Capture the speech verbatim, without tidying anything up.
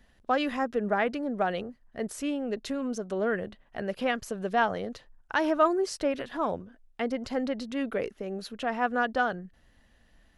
While you have been riding and running, and seeing the tombs of the learned, and the camps of the valiant, I have only stayed at home, and intended to do great things which I have not done.